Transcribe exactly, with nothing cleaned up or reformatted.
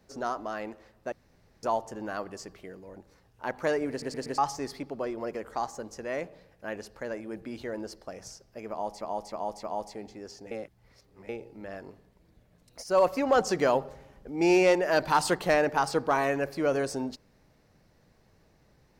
it's not mine, that you exalted and now would disappear, Lord. I pray that you would just, just, just cross these people, but you want to get across them today, and I just pray that you would be here in this place. I give it all to you, all to you, all to you, all to you in Jesus' name. Amen. So a few months ago, me and uh, Pastor Ken and Pastor Brian and a few others and